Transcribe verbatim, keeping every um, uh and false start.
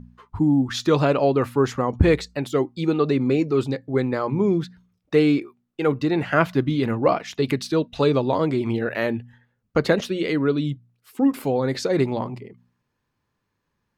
who still had all their first round picks. And so even though they made those win now moves, they, you know, didn't have to be in a rush. They could still play the long game here and potentially a really fruitful and exciting long game.